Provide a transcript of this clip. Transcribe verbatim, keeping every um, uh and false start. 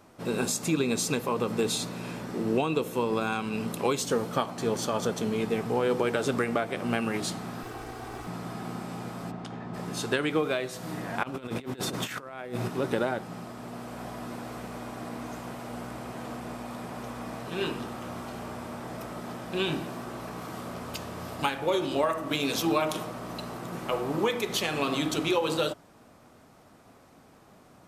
Uh, stealing a sniff out of this wonderful um, oyster cocktail sauce that you made there. Boy, oh boy, does it bring back memories. So there we go, guys. I'm going to give this a try. Look at that. Mmm. Mmm. My boy Mark Beans, who has a wicked channel on YouTube, he always does